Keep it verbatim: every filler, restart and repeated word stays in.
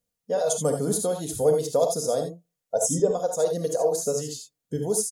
Ja, erstmal grüßt euch, ich freue mich da zu sein. Als Liedermacher zeichne ich mich aus, dass ich bewusst